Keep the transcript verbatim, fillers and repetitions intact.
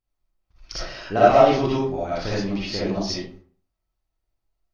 L'appareil photo pour la treize mégapixels lancé.